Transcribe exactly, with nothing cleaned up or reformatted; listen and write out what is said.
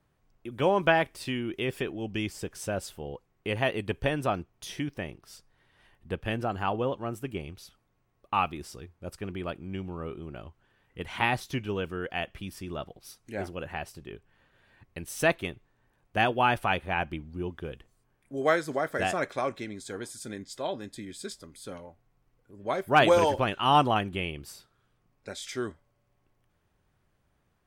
going back to if it will be successful, it ha- it depends on two things. It depends on how well it runs the games. Obviously, that's going to be like numero uno. It has to deliver at P C levels, yeah. is what it has to do. And second, that Wi-Fi got to be real good. Well, why is the Wi-Fi? That, it's not a cloud gaming service. It's an installed into your system. So, Wi-Fi. Right, well, but if you're playing online games. That's true.